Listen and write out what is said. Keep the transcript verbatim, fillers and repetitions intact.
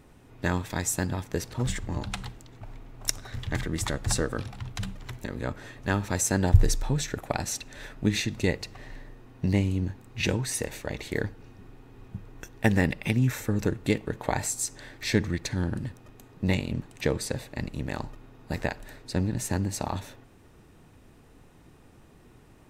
Now if I send off this post, well, I have to restart the server. There we go. Now if I send off this post request, we should get name Joseph right here. And then any further GET requests should return name Joseph and email, like that. So I'm going to send this off.